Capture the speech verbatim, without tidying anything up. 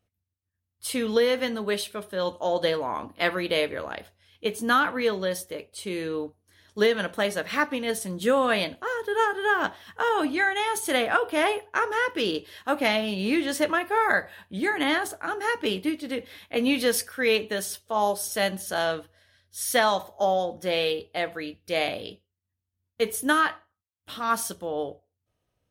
to live in the wish fulfilled all day long, every day of your life. It's not realistic to live in a place of happiness and joy and ah, da, da, da, da. Oh, you're an ass today. Okay, I'm happy. Okay, you just hit my car. You're an ass. I'm happy. Do, do, do. And you just create this false sense of self all day, every day. It's not possible